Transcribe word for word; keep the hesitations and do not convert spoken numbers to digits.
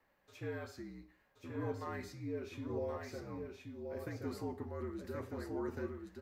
chassis. It's a real nice E S U lock sound. I think this locomotive is definitely worth it.